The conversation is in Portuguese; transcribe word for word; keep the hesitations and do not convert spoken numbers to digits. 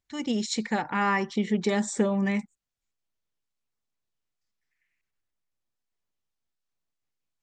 turística. Ai, que judiação, né?